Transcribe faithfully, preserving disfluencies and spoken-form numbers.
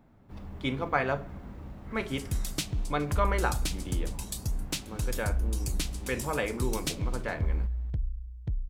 กินเข้าไปแล้วไม่คิดมันก็ไม่หลับอยู่ดีอ่ะมันก็จะเป็นเพราะอะไรไม่รู้มันผมไม่เข้าใจเหมือนกันนะ